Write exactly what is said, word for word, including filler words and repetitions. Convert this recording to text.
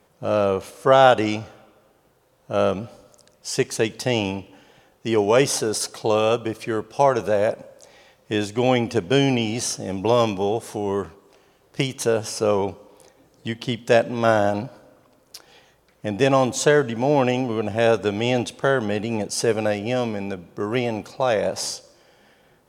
Uh, Friday, um, six eighteen, the Oasis Club, if you're a part of that, is going to Booney's in Blumville for pizza, so you keep that in mind. And then on Saturday morning, we're going to have the men's prayer meeting at seven a.m. in the Berean class.